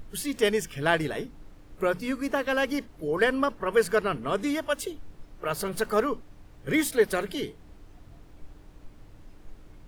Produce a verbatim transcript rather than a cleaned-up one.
उसी टेनिस खेलाडीलाई प्रतियोगिताका लागि पोल्यान्डमा प्रवेश गर्न नदिएपछि प्रशंसकहरू रिसले चर्किए।